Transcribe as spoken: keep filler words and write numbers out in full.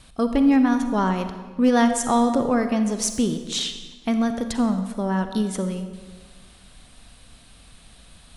Open your mouth wide, relax all the organs of speech, and let the tone flow out easily.